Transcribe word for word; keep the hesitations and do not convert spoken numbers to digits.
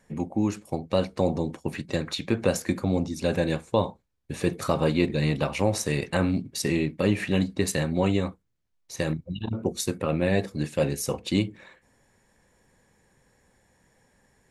beaucoup, je prends pas le temps d'en profiter un petit peu parce que, comme on disait la dernière fois, le fait de travailler, de gagner de l'argent, c'est un, c'est pas une finalité, c'est un moyen. C'est un moyen pour se permettre de faire des sorties.